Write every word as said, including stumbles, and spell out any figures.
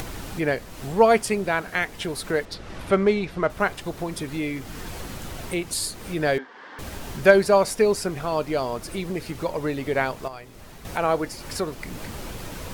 you know, writing that actual script, for me, from a practical point of view, it's, you know, those are still some hard yards, even if you've got a really good outline. And I would sort of